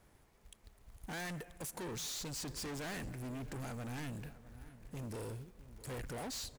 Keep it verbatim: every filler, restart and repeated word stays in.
And of course, since it says and, we need to have an and in the where clause.